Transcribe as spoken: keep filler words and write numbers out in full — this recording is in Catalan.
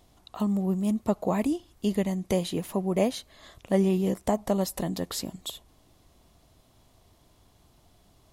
el moviment pecuari i garanteix i afavoreix la lleialtat de les transaccions.